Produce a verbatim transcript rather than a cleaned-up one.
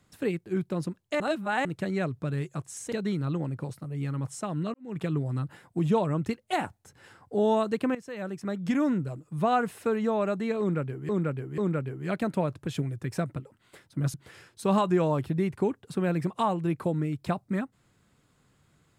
fritt utan som även kan hjälpa dig att sänka dina lånekostnader genom att samla de olika lånen och göra dem till ett. Och det kan man ju säga liksom är grunden. Varför göra det undrar du? Undrar du? Undrar du? Jag kan ta ett personligt exempel då. Som jag, så hade jag kreditkort som jag liksom aldrig kom i kapp med.